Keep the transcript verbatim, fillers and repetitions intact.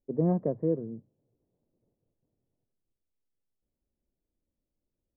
que tengas que hacer.